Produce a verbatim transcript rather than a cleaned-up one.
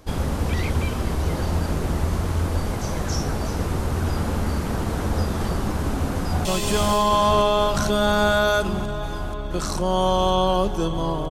تا که آخر به خادمان